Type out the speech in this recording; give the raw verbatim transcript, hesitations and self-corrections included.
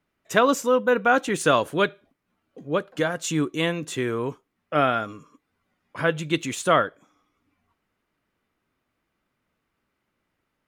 tell us a little bit about yourself. What what got you into, um, how did you get your start?